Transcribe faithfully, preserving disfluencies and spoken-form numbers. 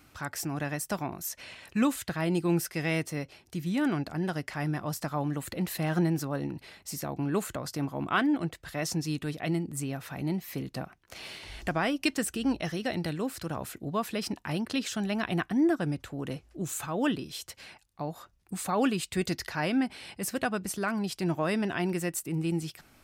Praxen oder Restaurants. Luftreinigungsgeräte, die Viren und andere Keime aus der Raumluft entfernen sollen. Sie saugen Luft aus dem Raum an und pressen sie durch einen sehr feinen Filter. Dabei gibt es gegen Erreger in der Luft oder auf Oberflächen eigentlich schon länger eine andere Methode, U V-Licht. Auch U V-Licht tötet Keime, es wird aber bislang nicht in Räumen eingesetzt, in denen sich